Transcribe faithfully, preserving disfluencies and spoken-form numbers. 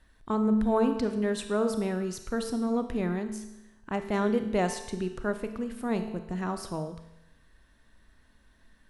On the point of Nurse Rosemary's personal appearance, I found it best to be perfectly frank with the household.